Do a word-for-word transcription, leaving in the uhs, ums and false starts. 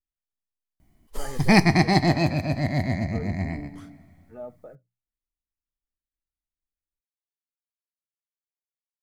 Terakhir dua ribu delapan